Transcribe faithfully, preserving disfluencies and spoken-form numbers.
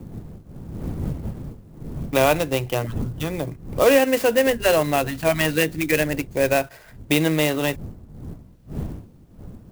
Ve ben de denk gelmedim. Bilmiyorum. Öyle yani mesela demediler onlar da. Hiç ha mezuniyetini göremedik veya benim mezuniyet